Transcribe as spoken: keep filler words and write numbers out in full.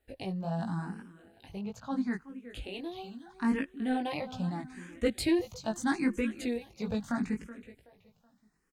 in the, uh, I think it's called your canine? I don't, no, not your canine. The tooth, that's not your big tooth, your big front tooth.